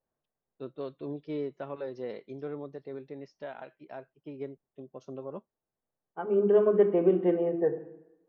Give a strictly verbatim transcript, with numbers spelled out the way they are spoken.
তো তো তুমি কি তাহলে এই যে ইনডোরের মধ্যে টেবিল টেনিসটা আর কি আর কি কি গেম তুমি পছন্দ করো? আমি ইনডোরের মধ্যে টেবিল টেনিস